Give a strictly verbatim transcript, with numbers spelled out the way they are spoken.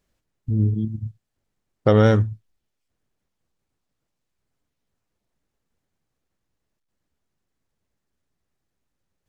مم. تمام.